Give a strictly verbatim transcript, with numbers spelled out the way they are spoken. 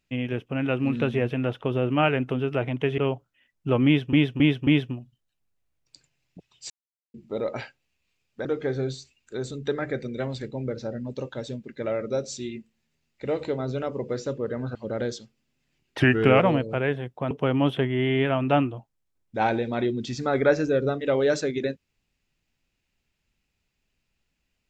y les ponen las multas y Mm, hacen las cosas mal, entonces la gente hizo lo mismo, mismo, mismo, mismo. pero ah, creo que eso es, es un tema que tendremos que conversar en otra ocasión, porque la verdad sí, creo que más de una propuesta podríamos mejorar eso. Sí, claro, me Pero parece. ¿Cuándo podemos seguir ahondando? dale, Mario, muchísimas gracias, de verdad. Mira, voy a seguir en